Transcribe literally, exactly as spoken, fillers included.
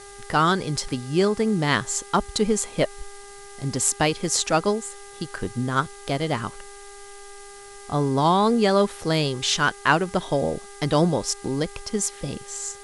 gone into the yielding mass up to his hip, and despite his struggles, he could not get it out. A long yellow flame shot out of the hole and almost licked his face.